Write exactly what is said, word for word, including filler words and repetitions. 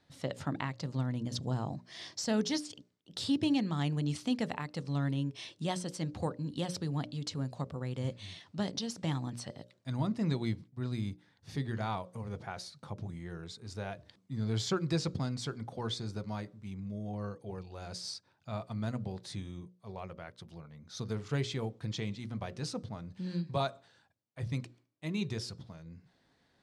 benefit from active learning as well. So just keeping in mind when you think of active learning, yes, it's important. Yes, we want you to incorporate it, but just balance it. And one thing that we've really figured out over the past couple of years is that, you know, there's certain disciplines, certain courses that might be more or less uh, amenable to a lot of active learning. So the ratio can change even by discipline, mm. but I think any discipline